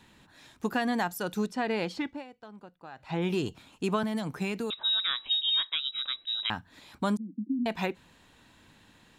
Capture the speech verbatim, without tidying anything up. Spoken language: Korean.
북한은 앞서 두 차례 실패했던 것과 달리 이번에는 궤도 먼저 발